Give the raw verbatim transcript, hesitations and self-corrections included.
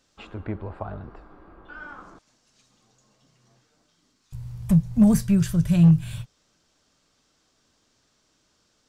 to people of Ireland. The most beautiful thing